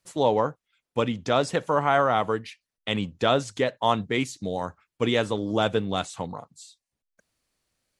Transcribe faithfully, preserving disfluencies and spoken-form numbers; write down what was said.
slower, but he does hit for a higher average, and he does get on base more, but he has eleven less home runs.